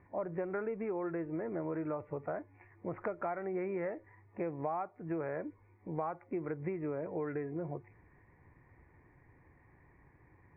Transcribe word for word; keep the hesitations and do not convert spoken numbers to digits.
और जनरली भी old age में मेमोरी लॉस होता है। उसका कारण यही है कि वात जो है, वात की वृद्धि जो है ओल्ड एज में होती है।